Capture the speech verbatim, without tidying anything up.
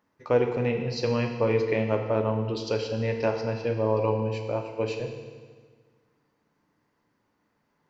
کاری کنی این سه ماه پاییز که اینقدر برام دوست داشتنی تلخ نشه و آرامش بخش باشه.